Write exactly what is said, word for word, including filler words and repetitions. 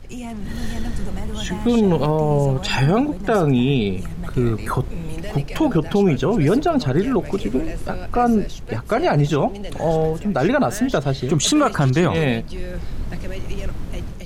지금 어, 자유한국당이 그 교, 국토교통위죠 위원장 자리를 놓고 지금 약간 약간이 아니죠. 어, 좀 난리가 났습니다 사실. 좀 심각한데요. 네.